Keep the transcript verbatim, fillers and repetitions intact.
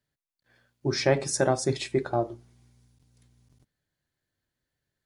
O cheque será certificado.